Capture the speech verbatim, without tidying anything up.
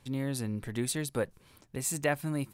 engineers and producers, but this is definitely